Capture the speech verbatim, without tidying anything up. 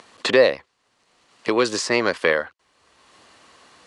Today, it was the same affair.